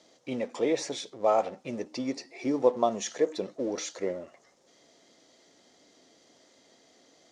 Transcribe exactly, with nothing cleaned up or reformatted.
Yn 'e kleasters waarden yndertiid hiel wat manuskripten oerskreaun.